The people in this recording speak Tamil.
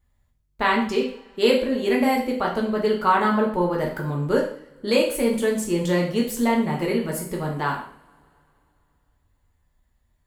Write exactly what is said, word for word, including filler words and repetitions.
பான்டிக் ஏப்ரல் இரண்டாயிரத்தி பத்தொன்பதில் காணாமல் போவதற்கு முன்பு லேக்ஸ் என்ட்ரன்ஸ் என்ற கிப்ஸ்லேண்ட் நகரில் வசித்து வந்தார்.